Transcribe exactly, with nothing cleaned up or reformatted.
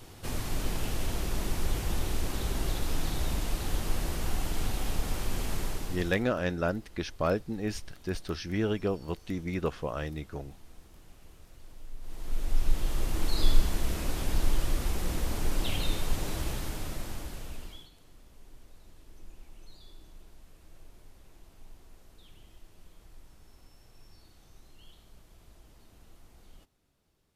Je länger ein Land gespalten ist, desto schwieriger wird die Wiedervereinigung.